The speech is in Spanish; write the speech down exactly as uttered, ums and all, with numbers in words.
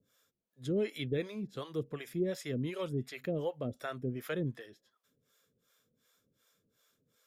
Joe y Denny son dos policías y amigos de Chicago bastante diferentes.